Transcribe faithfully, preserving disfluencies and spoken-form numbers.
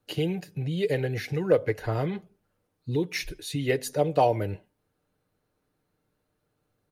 Kind nie einen Schnuller bekam, lutscht sie jetzt am Daumen.